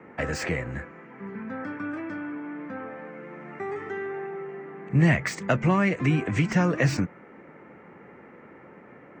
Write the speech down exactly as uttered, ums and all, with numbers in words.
by the skin. Next, apply the Vital Essence.